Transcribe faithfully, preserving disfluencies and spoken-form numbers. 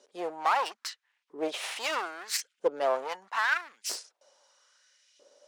you might refuse the million pounds.